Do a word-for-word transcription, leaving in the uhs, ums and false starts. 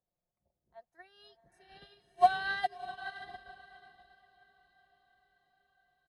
And three, two, one.